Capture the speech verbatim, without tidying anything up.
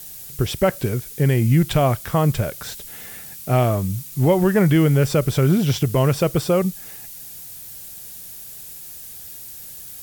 perspective in a Utah context. Um, what we're going to do in this episode, this is just a bonus episode.